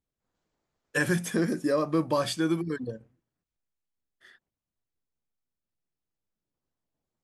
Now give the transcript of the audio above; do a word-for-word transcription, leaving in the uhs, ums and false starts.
Evet, evet ya, böyle başladı böyle.